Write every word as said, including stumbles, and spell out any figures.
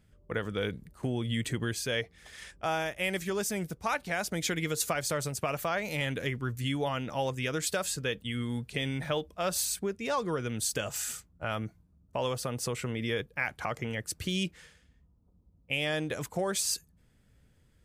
whatever the cool YouTubers say. Uh, and if you're listening to the podcast, make sure to give us five stars on Spotify and a review on all of the other stuff so that you can help us with the algorithm stuff. Um, follow us on social media at Talking X P. And of course,